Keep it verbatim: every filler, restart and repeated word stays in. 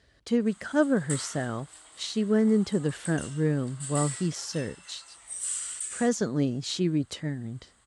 To recover herself, she went into the front room while he searched. Presently, she returned.